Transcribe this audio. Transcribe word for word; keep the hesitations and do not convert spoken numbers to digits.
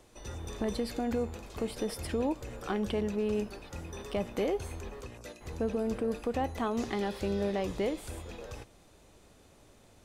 We're just going to push this through until we get this. We're going to put our thumb and our finger like this